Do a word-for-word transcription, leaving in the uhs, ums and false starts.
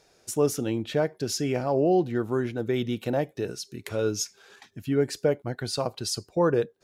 listening, check to see how old your version of A D Connect is, because if you expect Microsoft to support it,